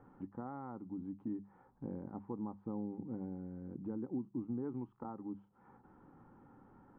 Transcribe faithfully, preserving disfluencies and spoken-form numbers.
de cargos e que é, a formação é, de os, os mesmos cargos